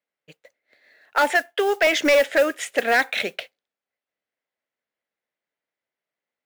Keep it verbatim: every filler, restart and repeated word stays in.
Also du bist mir viel zu dreckig.